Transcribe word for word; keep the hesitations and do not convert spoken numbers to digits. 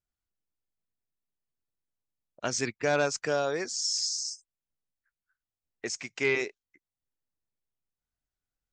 Hacer caras cada vez. Es que, que